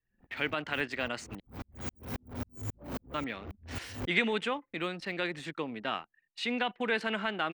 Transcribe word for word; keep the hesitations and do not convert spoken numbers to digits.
별반 다르지가 않았습니다. 하면 이게 뭐죠? 이런 생각이 드실 겁니다. 싱가포르에 사는 한 남